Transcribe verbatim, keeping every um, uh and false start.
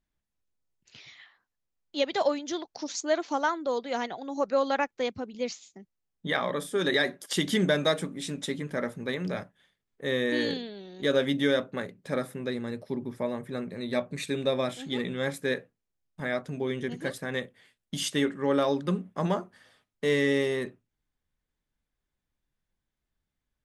Ya bir de oyunculuk kursları falan da oluyor. Hani onu hobi olarak da yapabilirsin. Ya orası öyle. Ya çekim, ben daha çok işin çekim tarafındayım da. Ee, Hmm. Ya da video yapma tarafındayım, hani kurgu falan filan. Yani yapmışlığım da var. Hı hı, Yine üniversite hayatım boyunca hı hı, birkaç tane işte rol aldım ama ee,